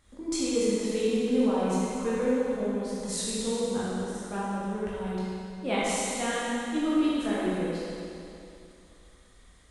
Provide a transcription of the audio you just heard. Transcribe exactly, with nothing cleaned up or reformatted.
Sudden tears in the fading blue eyes and quivering the corners of the sweet old mouth as the grandmother replied, "Yes, Dan, you have been very good."